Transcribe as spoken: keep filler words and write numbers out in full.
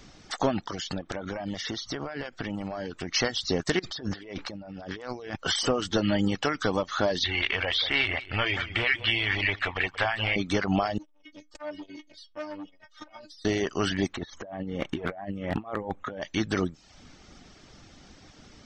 В конкурсной программе фестиваля принимают участие тридцать две киноновеллы, созданные не только в Абхазии и России, но и в Бельгии, Великобритании, Германии, Италии, Испании, Франции, Узбекистане, Иране, Марокко и других.